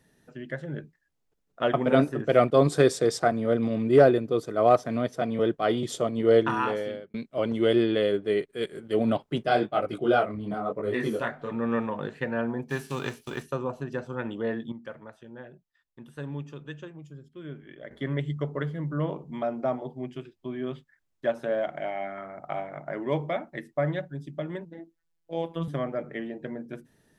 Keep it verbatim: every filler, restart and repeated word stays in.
clasificaciones. Ah, pero, Algunas es... pero entonces es a nivel mundial, entonces la base no es a nivel país o a nivel, Ah, eh, sí. o nivel eh, de, eh, de un hospital particular ni nada por el estilo. Exacto, no, no, no. eh, Generalmente esto, esto- estas bases ya son a nivel internacional. Entonces hay muchos, de hecho hay muchos estudios. Eh, Aquí en México, por ejemplo, mandamos muchos estudios, ya sea a, a- a Europa, a España principalmente, otros se mandan evidentemente